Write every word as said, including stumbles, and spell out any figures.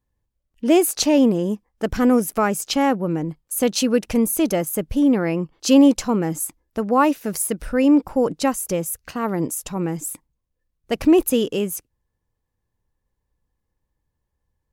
Liz Cheney, the panel's vice chairwoman, said she would consider subpoenaing Ginny Thomas, the wife of Supreme Court Justice Clarence Thomas. The committee is